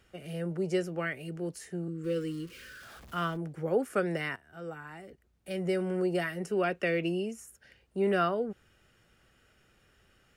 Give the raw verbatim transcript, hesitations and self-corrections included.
And we just weren't able to really um, grow from that a lot. And then when we got into our thirties, you know,